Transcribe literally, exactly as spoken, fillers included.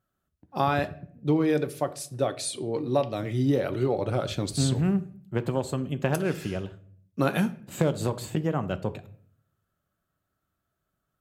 Nej, då är det faktiskt dags att ladda en rejäl rad här, känns det mm-hmm. som. Vet du vad som inte heller är fel? Nej. Födelsedagsfirandet och